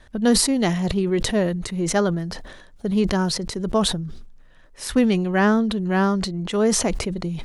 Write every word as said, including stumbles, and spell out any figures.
But no sooner had he returned to his element than he darted to the bottom, swimming round and round in joyous activity